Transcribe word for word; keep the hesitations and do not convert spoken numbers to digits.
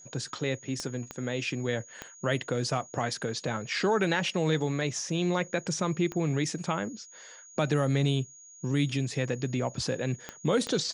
this clear piece of information where rate goes up, price goes down. Sure, at a national level may seem like that to some people in recent times, but there are many regions here that did the opposite. And most of